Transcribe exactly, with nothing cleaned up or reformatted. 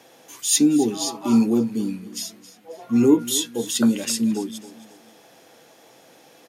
Symbols in web beings. Globes of similar symbols.